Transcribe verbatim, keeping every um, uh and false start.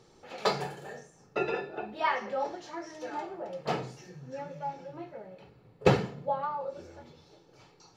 Yeah, don't put chargers in the microwave. I just nearly fell into the microwave while it was such a heat.